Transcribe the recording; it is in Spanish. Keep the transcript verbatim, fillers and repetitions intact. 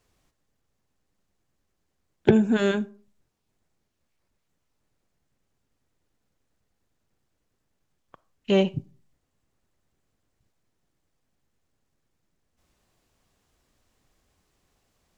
Ujú. ¿Qué?